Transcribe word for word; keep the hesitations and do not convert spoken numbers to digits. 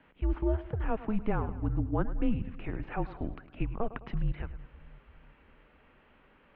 He was less than halfway down when the one maid of Kara's household came up to meet him.